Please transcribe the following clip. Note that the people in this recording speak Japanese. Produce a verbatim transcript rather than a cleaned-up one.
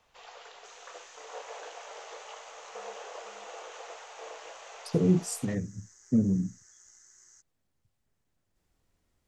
それいいですね。うん。